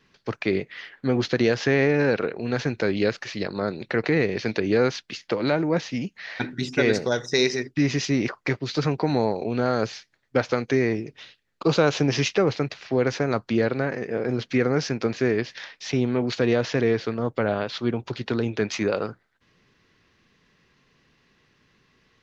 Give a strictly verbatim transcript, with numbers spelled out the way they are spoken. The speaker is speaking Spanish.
porque me gustaría hacer unas sentadillas que se llaman, creo que sentadillas pistola, algo así, Pistol que Squad, sí, sí. sí, sí, sí, que justo son como unas bastante, o sea, se necesita bastante fuerza en la pierna, eh, en las piernas, entonces sí me gustaría hacer eso, ¿no? Para subir un poquito la intensidad.